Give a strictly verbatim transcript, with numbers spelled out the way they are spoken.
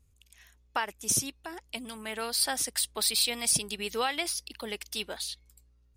Participa en numerosas exposiciones individuales y colectivas.